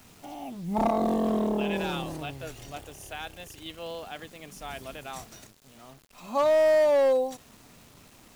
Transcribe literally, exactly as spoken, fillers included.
Let it out. Let the let the sadness, evil, everything inside, let it out, man. You know? Oh.